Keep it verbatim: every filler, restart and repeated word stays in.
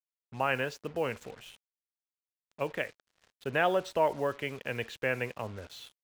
minus the buoyant force. Okay, so now let's start working and expanding on this.